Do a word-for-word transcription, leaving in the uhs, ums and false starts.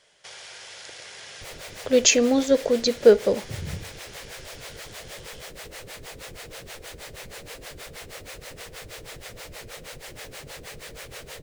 включи музыку дип перпл.